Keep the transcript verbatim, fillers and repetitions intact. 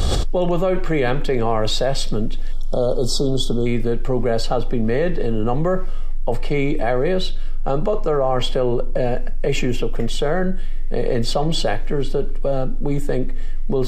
Well, without preempting our assessment, uh, it seems to me that progress has been made in a number of key areas, um, but there are still uh, issues of concern in some sectors that uh, we think will